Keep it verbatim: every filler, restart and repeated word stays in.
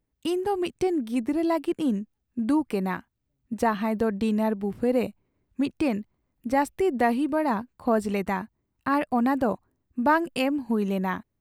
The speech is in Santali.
ᱤᱧ ᱫᱚ ᱢᱤᱫᱴᱟᱝ ᱜᱤᱫᱽᱨᱟᱹ ᱞᱟᱹᱜᱤᱫ ᱤᱧ ᱫᱩᱠ ᱮᱱᱟ ᱡᱟᱦᱟᱸᱭ ᱫᱚ ᱰᱤᱱᱟᱨ ᱵᱩᱯᱷᱮ ᱨᱮ ᱢᱤᱫᱴᱟᱝ ᱡᱟᱹᱥᱛᱤ ᱫᱟᱦᱤ ᱵᱷᱟᱲᱟ ᱠᱷᱚᱡ ᱞᱮᱫᱟ ᱟᱨ ᱚᱱᱟ ᱫᱚ ᱵᱟᱝ ᱮᱢ ᱦᱩᱭ ᱞᱮᱱᱟ ᱾